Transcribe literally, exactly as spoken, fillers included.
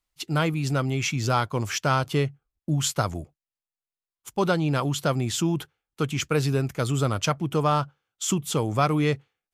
najvýznamnejší zákon v štáte, ústavu. V podaní na ústavný súd totiž prezidentka Zuzana Čaputová sudcov varuje,